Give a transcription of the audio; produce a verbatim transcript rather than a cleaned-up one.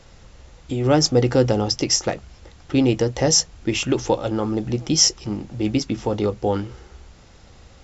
it runs medical diagnostics like prenatal tests which look for abnormalities in babies before they are born